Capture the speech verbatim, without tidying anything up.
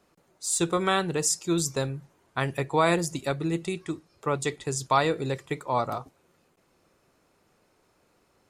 Superman rescues them and acquires the ability to project his bioelectric aura.